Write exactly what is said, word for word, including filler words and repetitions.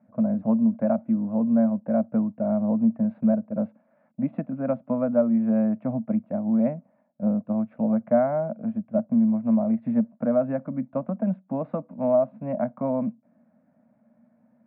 ako nájsť hodnú terapiu, hodného terapeuta, hodný ten smer. Teraz, vy ste tu teraz povedali, že čo ho priťahuje toho človeka, že za tým by možno mali. Čiže pre vás je akoby toto ten spôsob vlastne, ako